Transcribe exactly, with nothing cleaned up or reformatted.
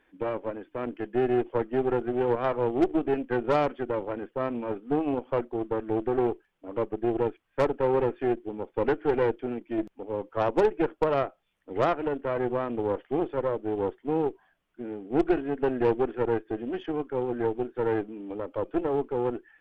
د افغانستان کې ډېرې خوږې ورځې وي او هغه اوږد انتظار چې د افغانستان مظلومو خلکو درلودلو هغه په دې ورځ سر ته ورسېد. په مختلفو ولایتونو کې کابل کې خپله راغلل طالبان د وسلو سره د وسلو وګرځېدل، یو بل سره استجمش وکول، یو بل سره ملاقاتونه وکول.